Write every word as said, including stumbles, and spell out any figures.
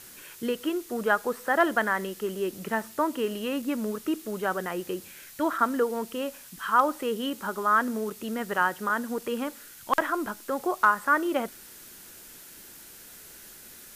लेकिन पूजा को सरल बनाने के लिए गृहस्थों के लिए ये मूर्ति पूजा बनाई गई। तो हम लोगों के भाव से ही भगवान मूर्ति में विराजमान होते हैं और हम भक्तों को आसानी रहती